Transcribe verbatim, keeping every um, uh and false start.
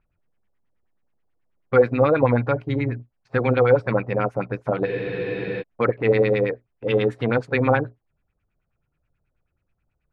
Pues no, de momento aquí, según lo veo, se mantiene bastante estable, porque eh, si no estoy mal,